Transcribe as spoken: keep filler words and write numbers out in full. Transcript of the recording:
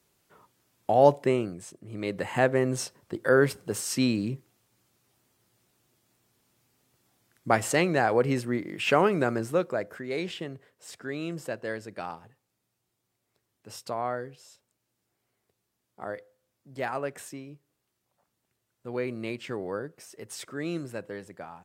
All things. He made the heavens, the earth, the sea. By saying that, what he's re- showing them is, look, like creation screams that there is a God. The stars, our galaxy, the way nature works, it screams that there is a God.